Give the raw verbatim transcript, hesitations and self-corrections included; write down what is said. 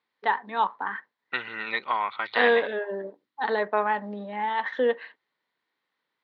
จะนึกออกเปล่า? อือฮึ นึกออก เข้าใเจอ เลย ๆ อะไรประมาณเนี้ย คือ